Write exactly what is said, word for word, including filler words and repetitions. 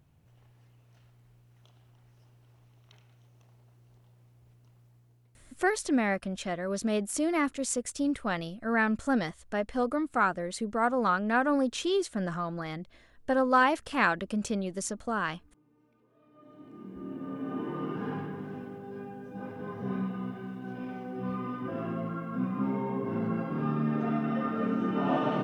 The first American cheddar was made soon after sixteen twenty around Plymouth by Pilgrim Fathers who brought along not only cheese from the homeland, but a live cow to continue the supply.